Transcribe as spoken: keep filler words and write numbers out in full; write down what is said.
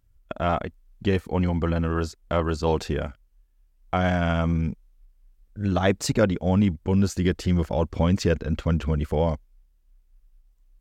uh, I gave Union Berlin a, res- a result here. Um, Leipzig are the only Bundesliga team without points yet in twenty twenty-four.